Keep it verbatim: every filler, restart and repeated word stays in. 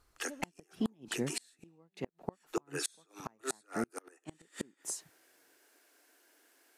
As a teenager, he worked at Pork Farms pork pie factory and at Boots.